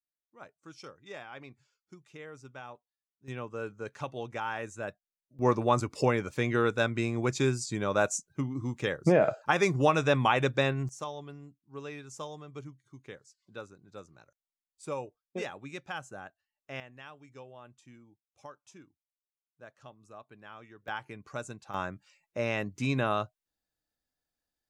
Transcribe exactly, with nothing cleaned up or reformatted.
Right, for sure. Yeah, I mean, who cares about, you know, the the couple of guys that were the ones who pointed the finger at them being witches? You know, that's who who cares? Yeah, I think one of them might have been Solomon, related to Solomon, but who who cares? It doesn't it doesn't matter. So yeah, we get past that, and now we go on to part two that comes up, and now you're back in present time, and Dina